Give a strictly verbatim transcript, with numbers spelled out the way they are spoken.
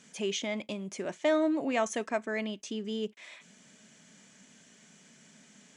adaptation into a film. We also cover any T V